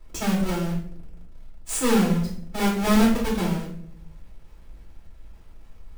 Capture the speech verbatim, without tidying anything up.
T V seemed like one at the beginning.